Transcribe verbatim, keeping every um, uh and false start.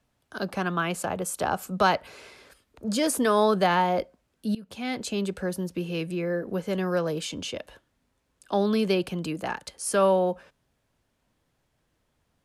uh, kind of my side of stuff. But just know that you can't change a person's behavior within a relationship. Only they can do that. So